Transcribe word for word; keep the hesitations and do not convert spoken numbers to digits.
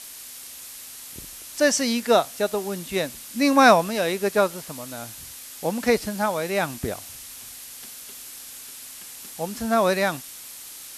这是一个叫做问卷。另外，我们有一个叫做什么呢？我们可以称它为量表。我们称它为量。